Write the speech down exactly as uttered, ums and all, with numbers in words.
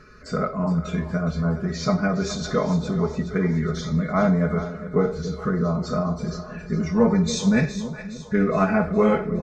uh, on two thousand A D. Somehow this has got onto Wikipedia or something. I only ever worked as a freelance artist. It was Robin Smith, who I have worked with.